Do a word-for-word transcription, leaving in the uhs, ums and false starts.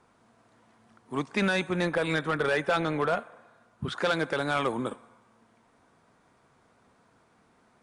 వృత్తి నైపుణ్యం కలిగినటువంటి రైతాంగం కూడా పుష్కలంగా తెలంగాణలో ఉన్నారు.